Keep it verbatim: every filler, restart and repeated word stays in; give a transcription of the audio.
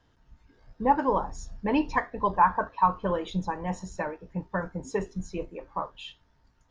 Nevertheless, many technical backup calculations are necessary to confirm consistency of the approach.